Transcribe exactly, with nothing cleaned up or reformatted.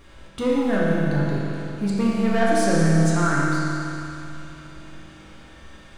Do you know him, Daddy? He's been here ever so many times.